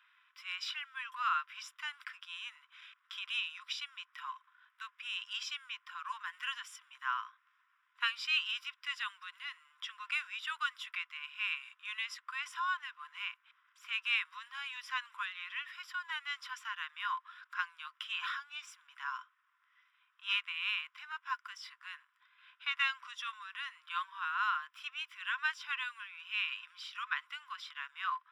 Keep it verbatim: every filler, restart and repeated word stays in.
제 실물과 비슷한 크기인 길이 육십 미터, 높이 이십 미터로 만들어졌습니다. 당시 이집트 정부는 중국의 위조 건축에 대해 유네스코에 서한을 보내 세계 문화유산 권리를 훼손하는 처사라며 강력히 항의했습니다. 이에 대해 테마파크 측은 해당 구조물은 영화와 티비 드라마 촬영을 위해 임시로 만든 것이라며